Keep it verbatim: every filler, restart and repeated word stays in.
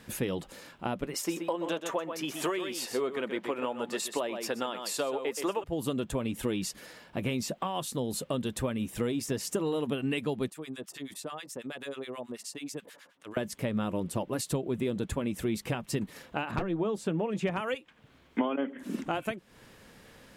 field. Uh, but it's the under twenty-threes who are going to be putting on the display tonight. So it's Liverpool's under twenty-threes against Arsenal's under twenty-threes. There's still a little bit of niggle between the two sides. They met earlier on this season. The Reds came out on top. Let's talk with the under twenty-threes captain, uh, Harry Wilson. Morning to you, Harry. Morning. Uh, thank